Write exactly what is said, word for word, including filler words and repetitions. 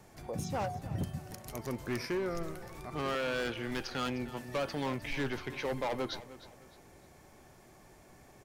Poisson. T'es en train de pêcher euh... ah. Ouais, je lui mettrai un bâton dans le cul, je lui ferai cuire au barbecue.